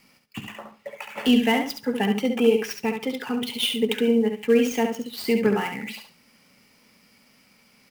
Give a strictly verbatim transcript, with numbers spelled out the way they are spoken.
Events prevented the expected competition between the three sets of superliners.